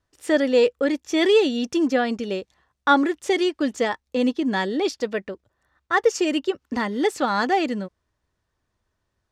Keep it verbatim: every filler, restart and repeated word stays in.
അമൃത്സറിലെ ഒരു ചെറിയ ഈറ്റിംഗ് ജോയിൻറിലെ അമൃത്സരി കുൽച്ച എനിക്ക് നല്ല ഇഷ്ടപ്പെട്ടു. അത് ശരിക്കും നല്ല സ്വാദായിരുന്നു.